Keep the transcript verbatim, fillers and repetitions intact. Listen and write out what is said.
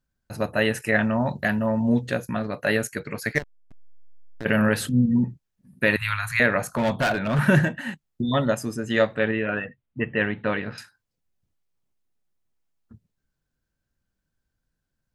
las batallas que ganó, ganó muchas más batallas que otros ejércitos, pero en resumen perdió las guerras como tal, ¿no? Con la sucesiva pérdida de, de territorios.